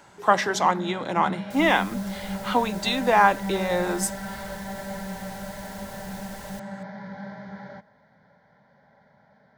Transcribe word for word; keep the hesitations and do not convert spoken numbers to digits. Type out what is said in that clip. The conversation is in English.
pressures on you and on him. How we do that is